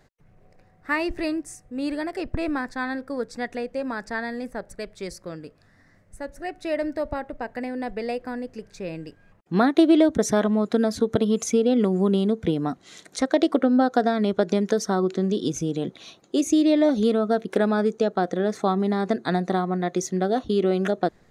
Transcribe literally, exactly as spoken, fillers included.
Hi friends, మీరు గనక ఇప్పుడే మా ఛానల్కు వచ్చినట్లయితే మా ఛానల్ని సబ్స్క్రైబ్ చేసుకోండి. సబ్స్క్రైబ్ చేయడంతో పాటు పక్కనే ఉన్న బెల్ ఐకాన్ని క్లిక్ చేయండి. మా టీవీలో ప్రసారమవుతున్న సూపర్ హిట్ సీరియల్ నువ్వు నేను ప్రేమ. చక్కటి కుటుంబ కథ నేపథ్యంతో సాగుతుంది ఈ సీరియల్. ఈ సీరియల్లో హీరోగా విక్రమాదిత్య పాత్రలో స్వామినాథన్ అనంతరామన్ నటిస్తుండగా హీరోయిన్గా